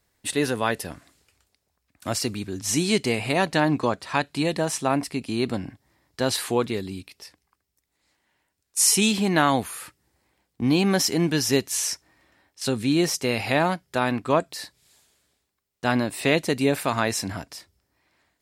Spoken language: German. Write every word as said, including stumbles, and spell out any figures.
Ich lese weiter aus der Bibel. Siehe, der Herr dein Gott hat dir das Land gegeben, das vor dir liegt. Zieh hinauf, nimm es in Besitz, so wie es der Herr dein Gott, deine Väter dir verheißen hat.